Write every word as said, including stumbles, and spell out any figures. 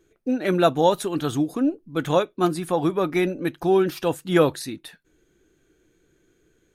im Labor zu untersuchen, betäubt man sie vorübergehend mit Kohlenstoffdioxid.